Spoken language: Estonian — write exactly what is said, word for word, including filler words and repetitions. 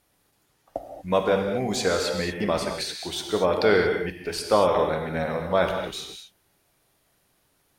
Ma pean muuseas meid viimaseks, kus kõva töö, mitte staar olemine on väärtus.